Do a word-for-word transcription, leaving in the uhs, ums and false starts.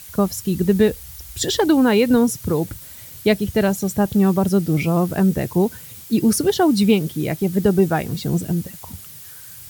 Kowski, gdyby przyszedł na jedną z prób, jakich teraz ostatnio bardzo dużo w em deku, i usłyszał dźwięki, jakie wydobywają się z em deku?